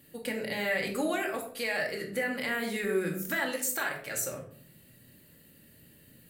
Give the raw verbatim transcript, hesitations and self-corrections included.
boken eh, igår och eh, den är ju väldigt stark alltså.